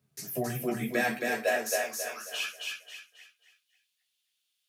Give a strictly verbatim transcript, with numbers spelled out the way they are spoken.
forty, forty, back, back, back, back, back, back.